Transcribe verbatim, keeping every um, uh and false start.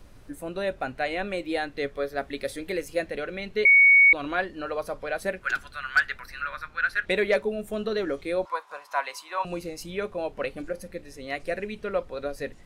el fondo de pantalla mediante pues la aplicación que les dije anteriormente. Normal no lo vas a poder hacer, con la foto normal de por sí no lo vas a poder hacer, pero ya con un fondo de bloqueo pues establecido muy sencillo, como por ejemplo este que te enseñé aquí arribito, lo podrás hacer.